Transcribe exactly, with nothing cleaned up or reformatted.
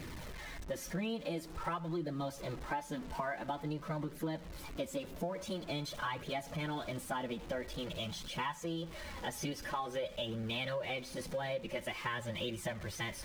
The screen is probably the most impressive part about the new Chromebook Flip. It's a fourteen inch I P S panel inside of a thirteen inch chassis. ASUS calls it a Nano Edge display because it has an eighty-seven percent